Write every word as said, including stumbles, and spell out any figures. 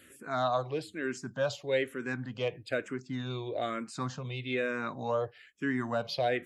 uh, our listeners the best way for them to get in touch with you on social media or through your website